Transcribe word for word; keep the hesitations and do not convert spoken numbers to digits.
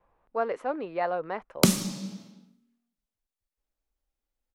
Well, it's only yellow metal.